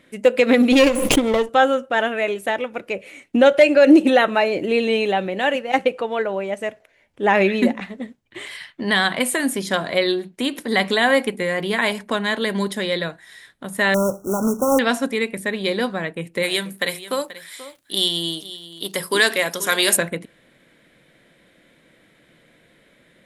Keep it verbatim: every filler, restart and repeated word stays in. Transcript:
Necesito que me envíes los pasos para realizarlo porque no tengo ni la, ma- ni, ni la menor idea de cómo lo voy a hacer, la bebida. No, es sencillo. El tip, la clave que te daría es ponerle mucho hielo. O sea, la mitad del vaso tiene que ser hielo para que esté bien fresco y, y te juro que a tus amigos argentinos